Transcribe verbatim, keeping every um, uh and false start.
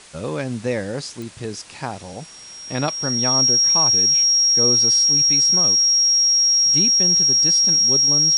Oh, and there sleep his cattle, and up from yonder cottage goes a sleepy smoke. Deep into the distant woodlands